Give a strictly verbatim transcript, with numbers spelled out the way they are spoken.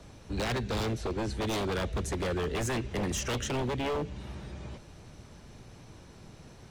We got it done. So this video that I put together isn't an instructional video.